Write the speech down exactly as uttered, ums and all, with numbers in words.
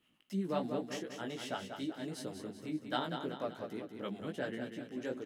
ती वा मोक्ष आनी शांती आनी समृध्दी दान करपाखातीर ब्रह्मचारिणीची पुजा करतात.